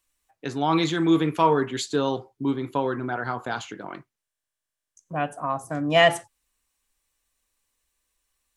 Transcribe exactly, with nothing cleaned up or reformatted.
as long as you're moving forward, you're still moving forward no matter how fast you're going. That's awesome. Yes.